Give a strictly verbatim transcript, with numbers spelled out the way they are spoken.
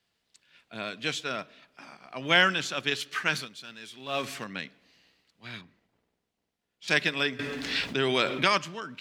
Uh, just a, a awareness of his presence and his love for me. Wow. Secondly, there was, God's word